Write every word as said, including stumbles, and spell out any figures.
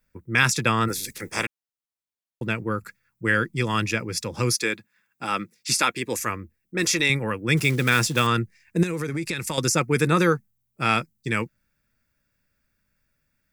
Mastodon. This was a competitive network where ElonJet was still hosted. Um, he stopped people from mentioning or linking to Mastodon. And then over the weekend followed this up with another, uh, you know,